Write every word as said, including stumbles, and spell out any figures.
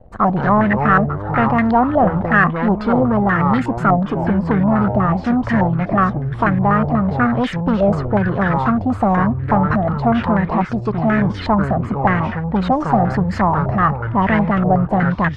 Audio นะคะรายการย้อนหลังค่ะอยู่ที่เวลา ยี่สิบสองนาฬิกา เช่นเคยนะคะฟังได้ทางช่อง เอส บี เอส Radio ช่องที่สองฟังผ่านช่องโทรทัศน์ดิจิทัลช่องสามสิบแปดหรือช่องสามศูนย์สองค่ะและรายการวันจันทร์กับ